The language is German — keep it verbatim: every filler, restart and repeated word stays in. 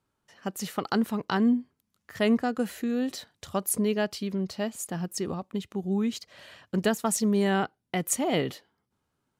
hat sich von Anfang an kränker gefühlt, trotz negativen Tests. Der hat sie überhaupt nicht beruhigt. Und das, was sie mir erzählt,